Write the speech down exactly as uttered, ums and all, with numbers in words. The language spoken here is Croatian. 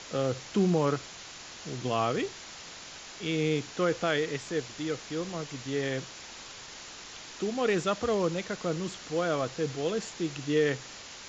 uh, tumor u glavi i to je taj es ef dio filma gdje tumor je zapravo nekakva nuspojava te bolesti gdje